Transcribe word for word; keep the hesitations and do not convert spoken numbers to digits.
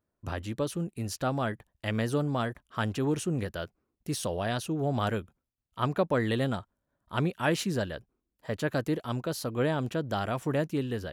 भाजीपासून Instamart, Amazon mart हांचेवरसून घेतात, ती सवाय आसूं वो म्हारग. आमकां पडलेलें ना. आमी आळशी जाल्यात. हेच्याखातीर आमकां सगळें आमच्या दाराफुड्यांत येल्लें जाय.